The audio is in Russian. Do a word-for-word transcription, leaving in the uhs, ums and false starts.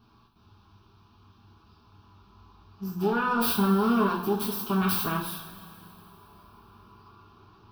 Сделай основной эротический массаж.